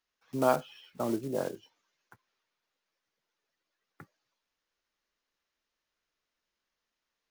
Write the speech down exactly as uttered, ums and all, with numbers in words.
Smash dans le village.